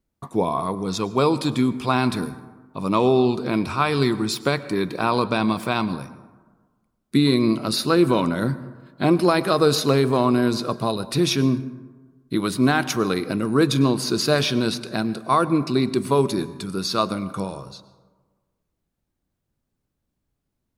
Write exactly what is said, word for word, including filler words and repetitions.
Farquhar was a well-to-do planter of an old and highly respected Alabama family. Being a slave owner, and like other slave owners, a politician, he was naturally an original secessionist and ardently devoted to the Southern cause.